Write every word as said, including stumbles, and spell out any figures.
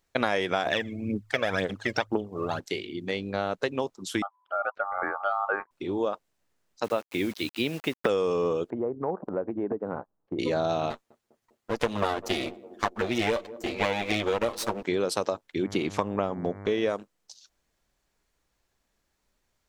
cái này là em cái này là em khuyên thật luôn là chị nên uh, take note thường xuyên, kiểu uh, sao ta, kiểu chị kiếm cái tờ cái giấy nốt là cái gì đó chẳng hạn, chị uh, nói chung là chị học được cái gì á chị ghi ghi vào đó, xong kiểu là sao ta, kiểu chị phân ra một cái um,